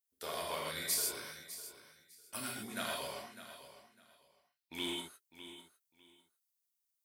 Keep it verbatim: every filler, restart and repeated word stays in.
ta avaimen itselle. Anna kun minä avaan. Luke, Luke, Luke.